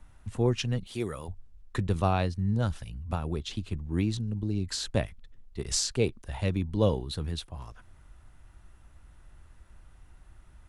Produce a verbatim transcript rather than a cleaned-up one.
unfortunate hero could devise nothing by which he could reasonably expect to escape the heavy blows of his father.